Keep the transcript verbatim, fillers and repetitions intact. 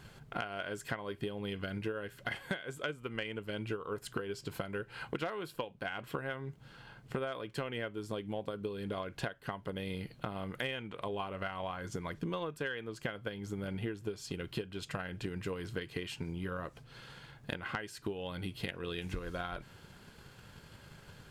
uh, as kind of like the only Avenger, I, as, as the main Avenger, Earth's greatest defender, which I always felt bad for him for that. Like, Tony had this like multi-billion dollar tech company um, and a lot of allies in like the military and those kind of things, and then here's this, you know, kid just trying to enjoy his vacation in Europe in high school, and he can't really enjoy that.